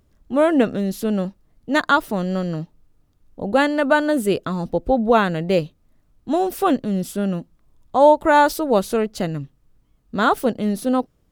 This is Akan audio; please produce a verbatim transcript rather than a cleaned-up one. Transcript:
Morenom nsu no, na afon no no, Oguanne ba no dze ahopopo buaa no dɛ, “Momfon nsu no, ɔwɔ koraa so wɔ soro kyɛ no m. Mafon nsu no